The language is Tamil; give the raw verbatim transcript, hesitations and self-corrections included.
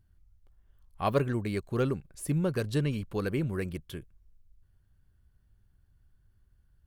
அவர்களுடைய குரலும் சிம்ம கர்ஜனையைப் போலவே முழங்கிற்று.